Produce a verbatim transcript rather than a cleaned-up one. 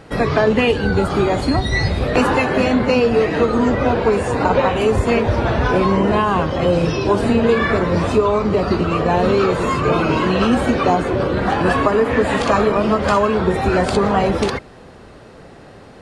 Estatal de investigación. Este agente y otro grupo pues aparece en una eh, posible intervención de actividades eh, ilícitas, los cuales pues está llevando a cabo la investigación la F.